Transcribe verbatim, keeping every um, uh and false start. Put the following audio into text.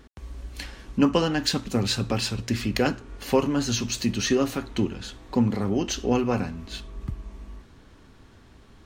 No poden acceptar-se per certificat formes de substitució de factures, com rebuts o albarans.